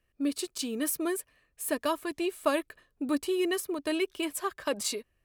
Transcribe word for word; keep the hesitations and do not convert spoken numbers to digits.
مےٚ چھ چینس منٛز ثقافتی فرق بٕتھِ ینس متعلق کینژھا خدشہ۔